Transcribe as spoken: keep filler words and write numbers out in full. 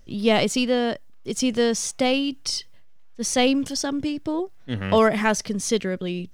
yeah, it's either it's either stayed the same for some people, mm-hmm. or it has considerably